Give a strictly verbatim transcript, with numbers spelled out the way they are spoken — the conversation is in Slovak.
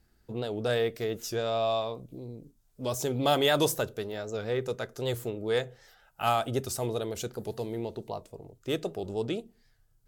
údaje, keď uh, vlastne mám ja dostať peniaze, hej, to takto nefunguje a ide to samozrejme všetko potom mimo tú platformu. Tieto podvody